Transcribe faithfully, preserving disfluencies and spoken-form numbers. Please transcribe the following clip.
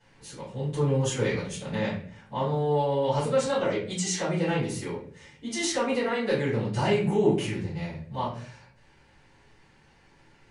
ですが、本当に面白い映画でしたね。あのー、恥ずかしながらいちしか見てないんですよ。いちしか見てないんだけれども、大号泣でね。まあ、